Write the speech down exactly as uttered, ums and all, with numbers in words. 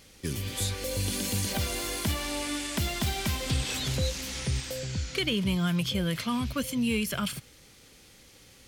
News. Good evening, I'm Michaela Clark with the news at